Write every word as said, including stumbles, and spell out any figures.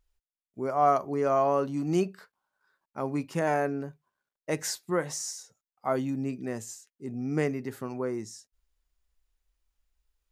We are we are all unique, and we can express our uniqueness in many different ways.